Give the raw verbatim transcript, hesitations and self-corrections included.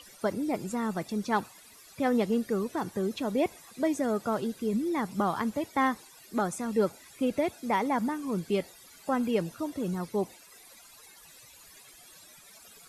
vẫn nhận ra và trân trọng. Theo nhà nghiên cứu Phạm Tứ cho biết, bây giờ có ý kiến là bỏ ăn Tết ta, bỏ sao được khi Tết đã là mang hồn Việt, quan điểm không thể nào gục.